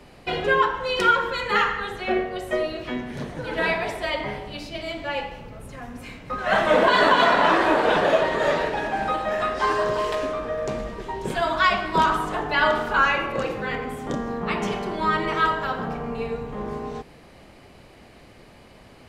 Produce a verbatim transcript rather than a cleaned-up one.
Dropped me off in that reserve with Steve. The driver said, you shouldn't bike most times. So I've lost about five boyfriends. I tipped one out of a canoe.